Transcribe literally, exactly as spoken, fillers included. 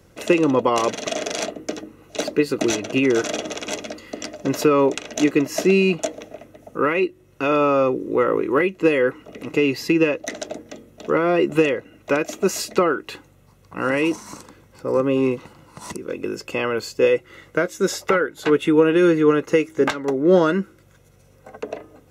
thingamabob. It's basically a gear. And so you can see right, uh, where are we? Right there. Okay, you see that right there. That's the start. Alright, so let me see if I can get this camera to stay. That's the start. So what you want to do is you want to take the number one,